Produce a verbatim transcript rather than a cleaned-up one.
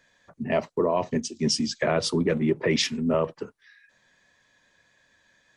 half court offense against these guys. So we got to be patient enough to